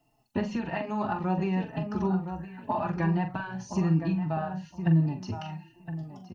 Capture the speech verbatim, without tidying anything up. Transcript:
Beth yw'r enw a roddir y grŵp o organebau sydd yn un fath yn enetig?